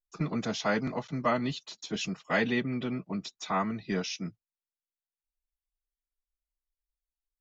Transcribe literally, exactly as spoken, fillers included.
unterscheiden offenbar nicht zwischen freilebenden und zahmen Hirschen.